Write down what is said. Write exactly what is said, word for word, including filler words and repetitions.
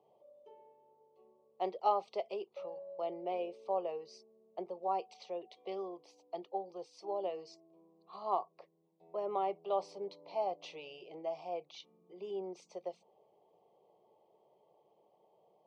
And after April, when May follows, and the whitethroat builds, and all the swallows, hark, where my blossomed pear tree in the hedge leans to the